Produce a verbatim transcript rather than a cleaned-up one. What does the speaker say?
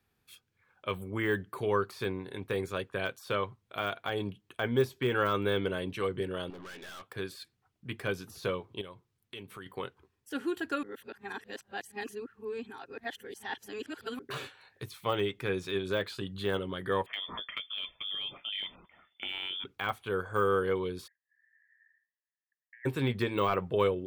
of weird corks and, and things like that. So uh, I I miss being around them, and I enjoy being around them right now because because it's so, you know, infrequent. So who took over for It's funny because it was actually Jenna, my girlfriend. After her, it was Anthony didn't know how to boil water.